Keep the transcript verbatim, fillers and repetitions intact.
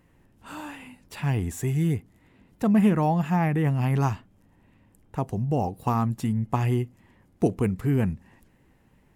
ใช่สิจะไม่ให้ร้องไห้ได้ยังไงล่ะถ้าผมบอกความจริงไปพวกเพื่อน